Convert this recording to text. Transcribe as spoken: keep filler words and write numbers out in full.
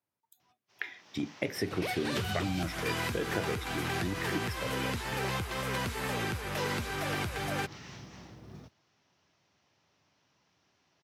Die Exekution Gefangener stellt Völkerrechtlich ein Kriegsverbrechen dar.